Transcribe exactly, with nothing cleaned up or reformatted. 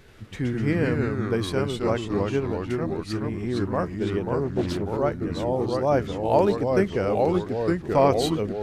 To, to him, they sounded, they sounded like, like legitimate trumpets, and he, he remarked that he had never been so frightened in all his life. All he could think of was thoughts of